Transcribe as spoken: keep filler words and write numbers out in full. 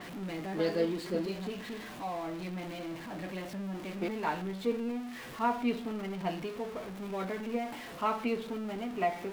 मैदा मैदा use कर लिया। और ये मैंने अदरक लहसुन भूनते हुए लाल मिर्चें लिए, हाफ टी स्पून मैंने हल्दी को पाउडर लिया है, हाफ टी स्पून मैंने ब्लैक